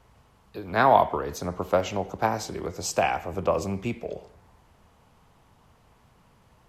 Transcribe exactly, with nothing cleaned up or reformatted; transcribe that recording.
It now operates in a professional capacity with a staff of a dozen people.